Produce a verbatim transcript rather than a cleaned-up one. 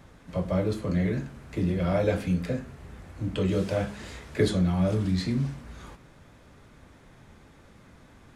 papá de los Fonera, que llegaba de la finca, un Toyota que sonaba durísimo.